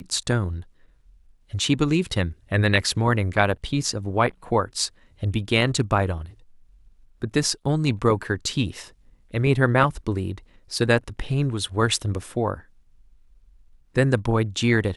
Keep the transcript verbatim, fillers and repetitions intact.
stone. And she believed him, and the next morning got a piece of white quartz and began to bite on it. But this only broke her teeth and made her mouth bleed, so that the pain was worse than before. Then the boy jeered at